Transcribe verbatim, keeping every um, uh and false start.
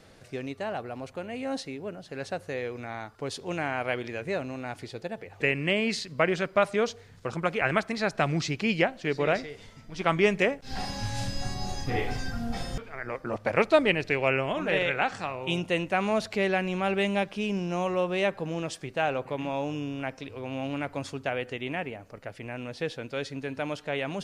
Y tal, hablamos con ellos y bueno, se les hace una pues una rehabilitación, una fisioterapia. Tenéis varios espacios, por ejemplo aquí, además tenéis hasta musiquilla, ¿se ve por ahí? Sí. Música ambiente. Sí. Los perros también, esto igual, ¿no? Hombre, les relaja. O... Intentamos que el animal venga aquí y no lo vea como un hospital o como una, como una consulta veterinaria, porque al final no es eso. Entonces intentamos que haya música.